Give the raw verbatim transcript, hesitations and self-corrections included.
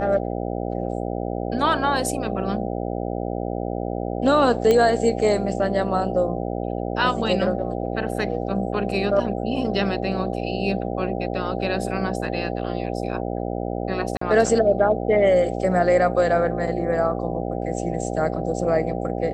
No, no, decime, perdón. No, te iba a decir que me están llamando, Ah, así que bueno, creo que me tengo que ir. perfecto, porque yo también ya me tengo que ir, porque tengo que ir a hacer unas tareas de la universidad, que las tengo Pero sí, la atrasadas. verdad que, que me alegra poder haberme liberado con vos porque sí necesitaba contárselo a alguien porque